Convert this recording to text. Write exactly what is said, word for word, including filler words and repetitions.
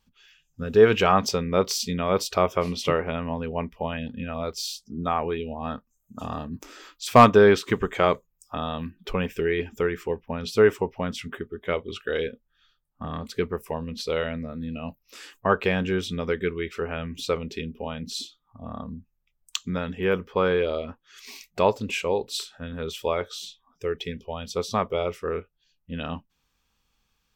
And then David Johnson, that's, you know, that's tough having to start him. Only one point. You know, that's not what you want. Um, Stephon Diggs, Cooper Kupp, um, twenty-three, thirty-four points. thirty-four points from Cooper Kupp is great. Uh, it's a good performance there. And then, you know, Mark Andrews, another good week for him, seventeen points. Um, and then he had to play uh, Dalton Schultz in his flex, thirteen points. That's not bad for, you know,